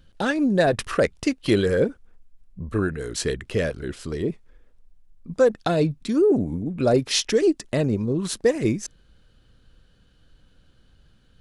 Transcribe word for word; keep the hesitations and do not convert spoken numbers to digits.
"I'm not particular," Bruno said carelessly, "but I do like straight animals best."